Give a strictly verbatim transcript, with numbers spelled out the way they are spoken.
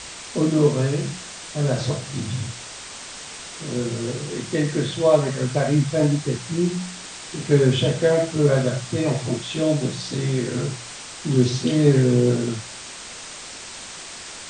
honoré à la sortie. Euh, et quel que soit avec un tarif indicatif que chacun peut adapter en fonction de ses, euh, de ses euh,